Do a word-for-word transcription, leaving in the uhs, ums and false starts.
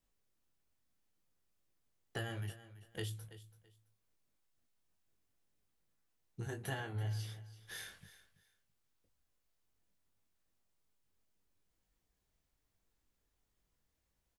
تمام ماشي. قشطة. تمام ماشي.